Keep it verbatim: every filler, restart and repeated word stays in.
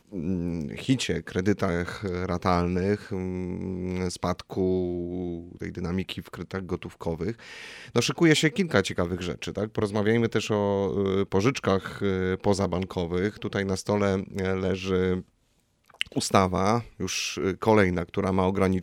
hicie, kredytach ratalnych, spadku tej dynamiki w kredytach gotówkowych, no szykuje się kilka ciekawych rzeczy, tak? Porozmawiajmy też o pożyczkach pozabankowych. Tutaj na stole leży ustawa, już kolejna, która ma ograniczyć